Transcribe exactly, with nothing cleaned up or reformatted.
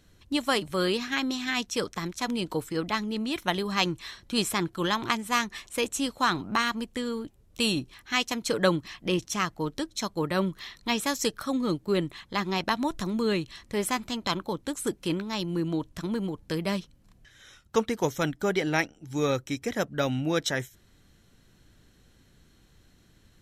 Như vậy, với hai mươi hai triệu tám trăm nghìn cổ phiếu đang niêm yết và lưu hành, Thủy sản Cửu Long An Giang sẽ chi khoảng ba mươi tư tỷ hai trăm triệu đồng để trả cổ tức cho cổ đông. Ngày giao dịch không hưởng quyền là ngày ba mươi mốt tháng mười, thời gian thanh toán cổ tức dự kiến ngày mười một tháng mười một tới đây. Công ty cổ phần Cơ điện lạnh vừa ký kết hợp đồng mua trái